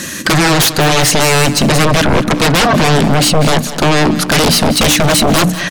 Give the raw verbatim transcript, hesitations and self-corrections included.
казалось, что если тебе заберут КП два по восемь лет, то, скорее всего, тебе еще восемь лет